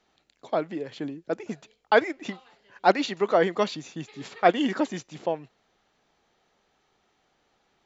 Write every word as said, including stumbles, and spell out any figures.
quite a bit actually. I think he I think he I think she broke up with him cause she's he's def~ I think cause he's deformed